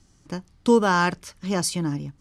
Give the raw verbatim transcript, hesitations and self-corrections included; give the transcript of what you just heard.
toda a arte reacionária.